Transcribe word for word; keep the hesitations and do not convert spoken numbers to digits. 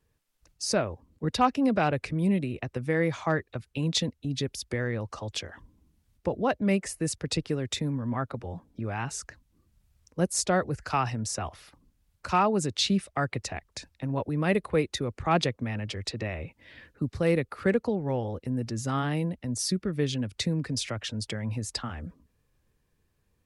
So, we're talking about a community at the very heart of ancient Egypt's burial culture. But what makes this particular tomb remarkable, you ask? Let's start with Ka himself. Ka was a chief architect and what we might equate to a project manager today, who played a critical role in the design and supervision of tomb constructions during his time.